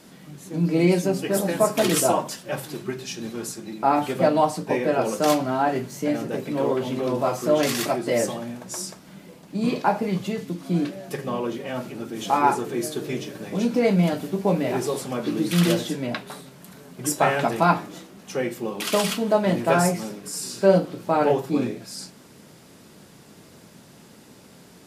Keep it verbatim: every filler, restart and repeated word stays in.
inglesas pela sua qualidade. Acho que a nossa cooperação na área de ciência, tecnologia e inovação é estratégica. E acredito que a, o incremento do comércio e dos investimentos de parte a parte são fundamentais tanto para que